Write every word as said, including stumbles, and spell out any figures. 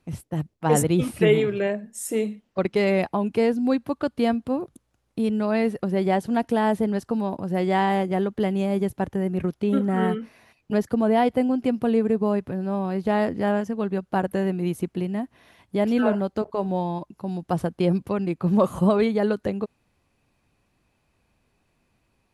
Está Es padrísimo. increíble, sí. Porque aunque es muy poco tiempo y no es, o sea, ya es una clase, no es como, o sea, ya, ya lo planeé, ya es parte de mi rutina, Ujú. no es como de, ay, tengo un tiempo libre y voy, pues no, es ya, ya se volvió parte de mi disciplina, ya ni lo Claro. noto como, como pasatiempo ni como hobby, ya lo tengo